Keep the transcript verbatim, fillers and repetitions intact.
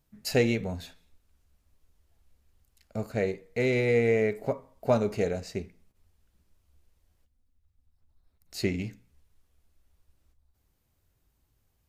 Seguimos. Ok. Eh, cu- cuando quieras, sí. Sí.